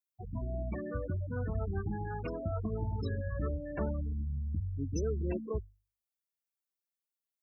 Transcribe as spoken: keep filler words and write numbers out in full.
Deus me